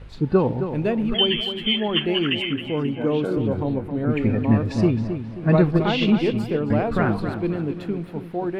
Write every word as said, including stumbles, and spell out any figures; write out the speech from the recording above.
And then he waits two more days before he goes to the home of Mary and Martha. And of which she gets there, Lazarus has been in the tomb for four days.